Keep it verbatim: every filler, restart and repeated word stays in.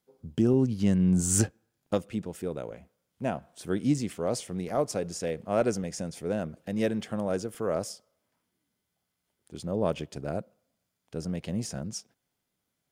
Billions of people feel that way. Now, it's very easy for us from the outside to say, oh, that doesn't make sense for them, and yet internalize it for us. There's no logic to that. Doesn't make any sense.